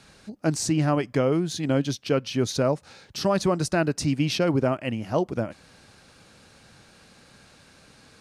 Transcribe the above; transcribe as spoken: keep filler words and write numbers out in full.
and see how it goes. You know, just judge yourself. Try to understand a T V show without any help, without